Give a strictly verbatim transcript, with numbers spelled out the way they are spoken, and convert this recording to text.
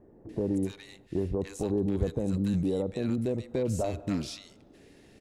který je zodpovědný za ten výběr. A ten výběr se daří.